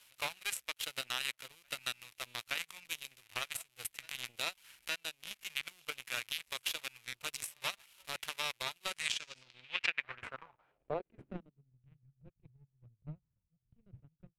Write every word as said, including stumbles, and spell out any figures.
ಕಾಂಗ್ರೆಸ್ ಪಕ್ಷದ ನಾಯಕರು ತನ್ನನ್ನು ತಮ್ಮ ಕೈಗೊಂಬೆ ಎಂದು ಭಾವಿಸಿದ್ದ ಸ್ಥಿತಿಯಿಂದ ತನ್ನ ನೀತಿ ನಿಲುವುಗಳಿಗಾಗಿ ಪಕ್ಷವನ್ನು ವಿಭಜಿಸುವ ಅಥವಾ ಬಾಂಗ್ಲಾದೇಶವನ್ನು ವಿಮೋಚನೆಗೊಳಿಸಲು ಪಾಕಿಸ್ತಾನದೊಂದಿಗೆ ಯುದ್ಧಕ್ಕೆ ಹೋಗುವಂತ ಉಕ್ಕಿನ ಸಂಕಲ್ಪವನ್ನು